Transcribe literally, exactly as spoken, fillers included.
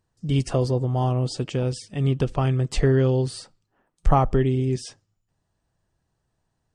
details of the model, such as any defined materials, properties,